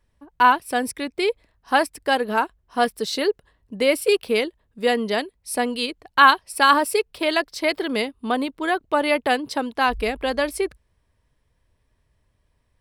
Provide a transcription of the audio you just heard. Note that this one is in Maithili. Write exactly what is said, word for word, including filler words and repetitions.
आ संस्कृति, हस्तकरघा, हस्तशिल्प, देशी खेल, व्यञ्जन, सङ्गीत आ साहसिक खेलक क्षेत्रमे मणिपुरक पर्यटन क्षमताकेँ प्रदर्शित